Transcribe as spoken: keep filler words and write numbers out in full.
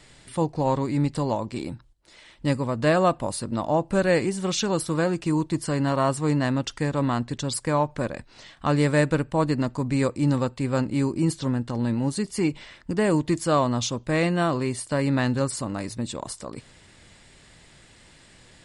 folkloru i mitologiji. Njegova dela, posebno opere, izvršila su veliki uticaj na razvoj nemačke romantičarske opere, ali je Weber podjednako bio inovativan i u instrumentalnoj muzici, gde je uticao na Chopina, Lista i Mendelssohna između ostalih.